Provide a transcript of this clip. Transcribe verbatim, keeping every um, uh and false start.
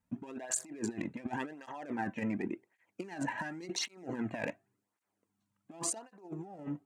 فوتبال دستی بذارید یا به همه نهار مجانی بدید. این از همه چی مهمتره. داستان دوم